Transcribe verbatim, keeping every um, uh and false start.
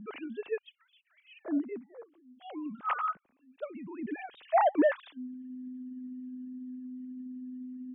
because it is frustration. It has long gone. Some people even have sadness.